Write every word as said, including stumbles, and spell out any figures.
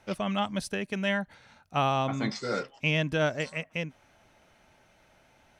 if I'm not mistaken there. Um, I think so. And, uh, and,